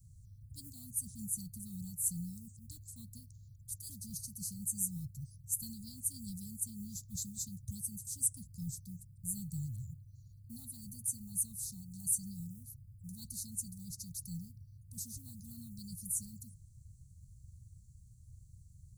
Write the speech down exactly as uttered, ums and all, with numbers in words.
będących inicjatywą Rad Seniorów do kwoty czterdzieści tysięcy złotych, stanowiącej nie więcej niż osiemdziesiąt procent wszystkich kosztów zadania. Nowa edycja Mazowsza dla seniorów dwa tysiące dwudziesty czwarty poszerzyła grono beneficjentów